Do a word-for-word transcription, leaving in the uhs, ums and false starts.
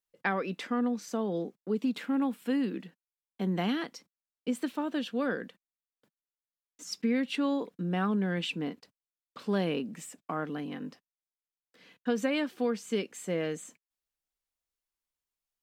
our eternal soul with eternal food, and that is the Father's Word. Spiritual malnourishment plagues our land. Hosea four six says,